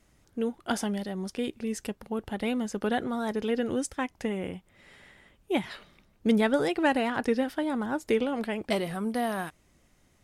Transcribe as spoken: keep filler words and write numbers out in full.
nu, og som jeg da måske lige skal bruge et par dage med. Så på den måde er det lidt en udstrakt... Øh, ja, men jeg ved ikke, hvad det er, og det er derfor, jeg er meget stille omkring det. Er det ham der...